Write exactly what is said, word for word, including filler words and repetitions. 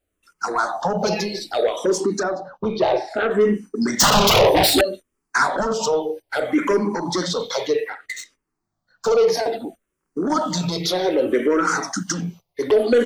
Our properties, our hospitals, which are serving maternal patients, are also have become objects of target practice. For example, what did the trial of Deborah have to do? The government